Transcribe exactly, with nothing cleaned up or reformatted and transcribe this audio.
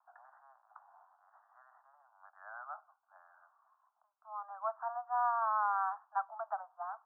Λοιπόν, εγώ θα έλεγα να ακούμε τα παιδιά.